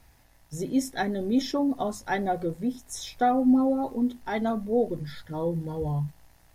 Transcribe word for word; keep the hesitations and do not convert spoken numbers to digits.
Sie ist eine Mischung aus einer Gewichtsstaumauer und einer Bogenstaumauer.